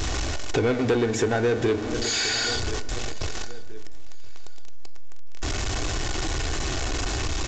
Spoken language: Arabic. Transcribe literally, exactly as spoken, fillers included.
تمام، ده اللي بنسميه عليها دريب.